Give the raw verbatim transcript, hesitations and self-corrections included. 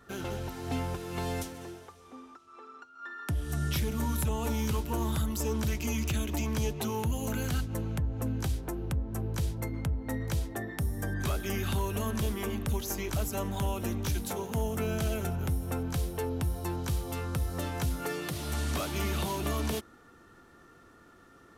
چه روزایی رو با هم زندگی کردیم یه دوره، ولی حالا نمیپرسی ازم حالت چطوره، ولی حالا